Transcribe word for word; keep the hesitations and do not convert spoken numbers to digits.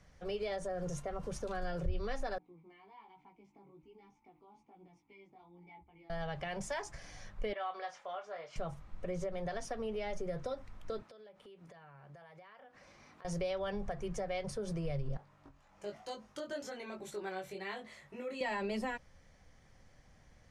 famílies ens estem acostumant als ritmes de la tornada, ara fa aquestes rutines que costen després d'un llarg període de vacances, però amb l'esforç d'això, precisament de les famílies i de tot, tot, tot l'equip de, de la llar, es veuen petits avenços dia a dia. Tot, tot, tot ens anem acostumant al final. Núria, més a...